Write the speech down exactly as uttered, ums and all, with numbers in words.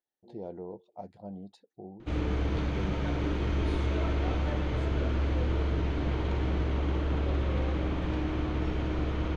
Montée alors à Granite au